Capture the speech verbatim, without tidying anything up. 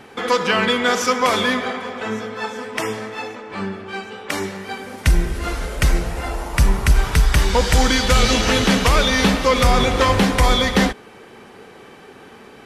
तो जानी ना संभाली ओ पूरी दारू पींदी बाली तो लाल टॉप वाली